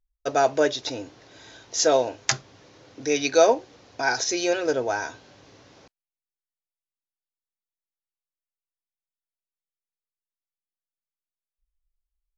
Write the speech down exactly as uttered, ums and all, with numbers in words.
about budgeting. So there you go. I'll see you in a little while.